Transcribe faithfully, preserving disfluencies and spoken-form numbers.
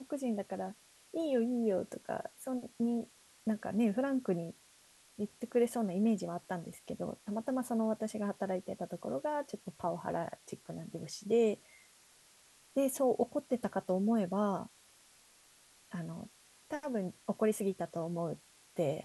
国人だからいいよいいよとかそんになんかねフランクに言ってくれそうなイメージはあったんですけど、たまたまその私が働いてたところがちょっとパワハラチックな上司で、でそう怒ってたかと思えば、あの多分怒りすぎたと思うって